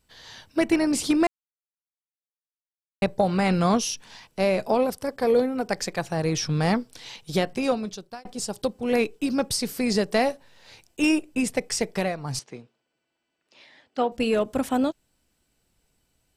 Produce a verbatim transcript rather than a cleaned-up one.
με την ενισχυμένη. Επομένως, ε, όλα αυτά καλό είναι να τα ξεκαθαρίσουμε, γιατί ο Μητσοτάκης αυτό που λέει ή με ψηφίζετε ή είστε ξεκρέμαστοι. Το οποίο προφανώς